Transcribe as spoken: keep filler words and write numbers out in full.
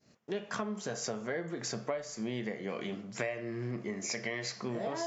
that comes as a very big surprise to me that you're in band in secondary school because